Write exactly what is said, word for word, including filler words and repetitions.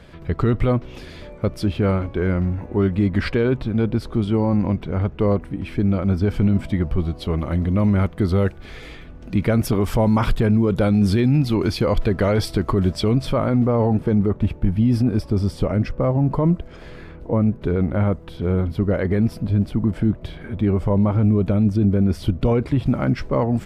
Herr Köbler hat sich ja dem O L G gestellt in der Diskussion und er hat dort, wie ich finde, eine sehr vernünftige Position eingenommen. Er hat gesagt, die ganze Reform macht ja nur dann Sinn, so ist ja auch der Geist der Koalitionsvereinbarung, wenn wirklich bewiesen ist, dass es zu Einsparungen kommt. Und äh, er hat äh, sogar ergänzend hinzugefügt, die Reform mache nur dann Sinn, wenn es zu deutlichen Einsparungen